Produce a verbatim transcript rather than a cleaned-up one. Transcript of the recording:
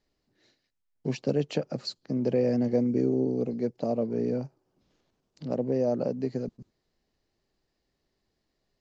واشتريت شقة في اسكندرية هنا جنبي، وركبت عربية عربية على قد كده.